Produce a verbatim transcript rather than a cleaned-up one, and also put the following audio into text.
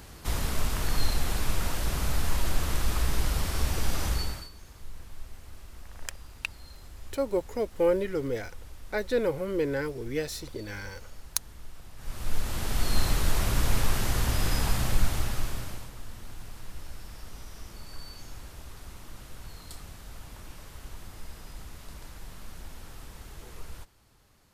Togo kropon ni lomea aje ne ho mena wo wiase nyinaa.